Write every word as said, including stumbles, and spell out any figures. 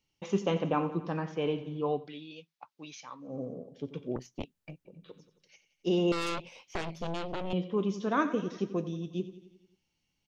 assistenti abbiamo tutta una serie di obblighi a cui siamo sottoposti. Appunto. E senti, nel tuo ristorante che tipo di, di